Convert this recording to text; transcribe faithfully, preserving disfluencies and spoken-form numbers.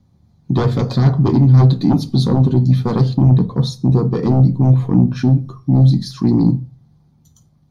Der Vertrag beinhaltet insbesondere die Verrechnung der Kosten der Beendigung von Juke Music Streaming.